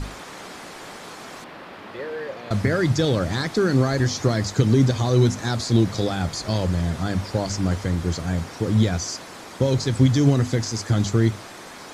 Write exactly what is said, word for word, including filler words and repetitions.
Barry, uh, Barry Diller, actor and writer strikes could lead to Hollywood's absolute collapse. Oh man, I am crossing my fingers. I am, yes. Folks, if we do want to fix this country,